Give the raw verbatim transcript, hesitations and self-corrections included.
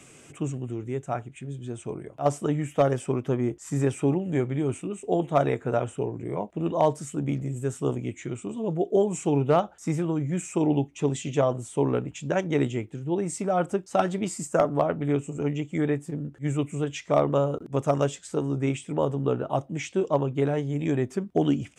tuz mudur diye takipçimiz bize soruyor. Aslında yüz tane soru tabii size sorulmuyor biliyorsunuz. on taneye kadar soruluyor. Bunun altısını bildiğinizde sınavı geçiyorsunuz ama bu on soruda sizin o yüz soruluk çalışacağınız soruların içinden gelecektir. Dolayısıyla artık sadece bir sistem var biliyorsunuz. Önceki yönetim yüz otuza çıkarma, vatandaşlık sınavını değiştirme adımlarını atmıştı ama gelen yeni yönetim onu iptal